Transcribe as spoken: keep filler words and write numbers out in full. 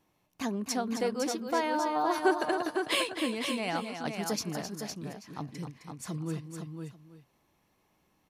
당첨되고 싶어요. 그녀시네요. 아, 효자신가요? 효자신가요? 아무튼 선물, 선물.